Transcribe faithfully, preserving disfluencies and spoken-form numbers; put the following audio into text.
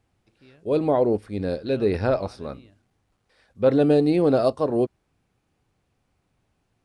والمعروفين لديها أصلا. برلمانيون أقروا